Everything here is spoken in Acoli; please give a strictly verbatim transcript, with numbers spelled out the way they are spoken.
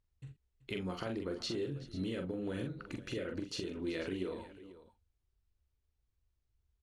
I mwaka alip acel mia abongwen ki pyera abicel wiya aryo